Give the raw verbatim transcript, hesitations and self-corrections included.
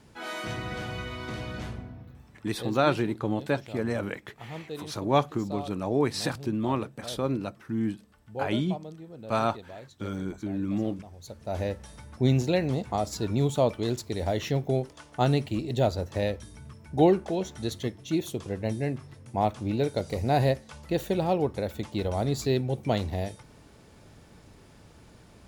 Les sondages et les commentaires qui allaient avec. Il faut savoir que Bolsonaro est certainement la personne la plus haïe par euh, le monde. Queensland में आज से new south Wales के रिहायशियों को आने की इजाज़त है। Gold coast district chief superintendent mark wheeler का कहना है कि फ़िलहाल वो ट्रैफिक की रवानी से मुतमईन है।